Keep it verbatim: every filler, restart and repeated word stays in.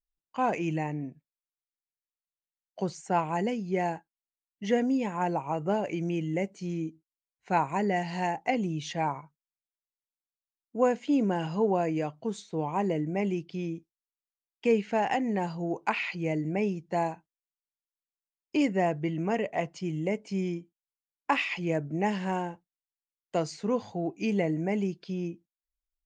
قائلا: قص علي جميع العظائم التي فعلها أليشع. وفيما هو يقص على الملك كيف أنه أحيا الميتة، إذا بالمرأة التي أحيا ابنها تصرخ إلى الملك